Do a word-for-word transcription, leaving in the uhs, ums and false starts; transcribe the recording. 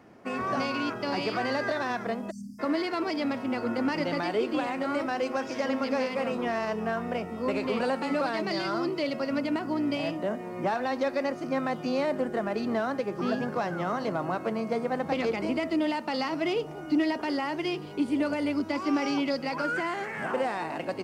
Negrito. Hay que ponerlo a trabajar pronto. ¿Cómo le vamos a llamar Fina Gundemar? Gundemar igual, Gundemar igual, que ya le hemos cogido cariño al nombre. De que cumpla los cinco años. Llámale Gunde, le podemos llamar Gunde. Ya hablo yo con el señor Matías de Ultramarino, de que cumpla sí. cinco años. Le vamos a poner ya a llevar los paquetes. Pero Candida, tú no la palabres, tú no la palabres. Y si luego le gustase marinero otra cosa. Pero,